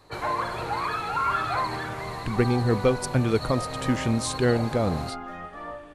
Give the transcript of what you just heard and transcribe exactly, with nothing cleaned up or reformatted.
bringing her boats under the Constitution's stern guns.